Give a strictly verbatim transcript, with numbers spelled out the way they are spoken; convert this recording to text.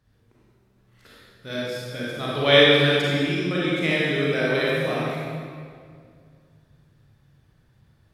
That's that's not the way it was meant to be eaten, but you can do it that way if you like.